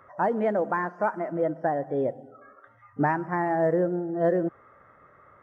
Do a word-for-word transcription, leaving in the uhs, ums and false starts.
ấy miền ở ba sọ này miền sài tiệt mà tham rương rương